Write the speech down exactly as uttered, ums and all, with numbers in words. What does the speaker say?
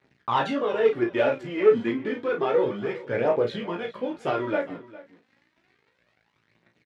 આજે મારા એક વિદ્યાર્થીએ લિંક્ડઇન પર મારો ઉલ્લેખ કર્યા પછી મને ખૂબ સારું લાગ્યું.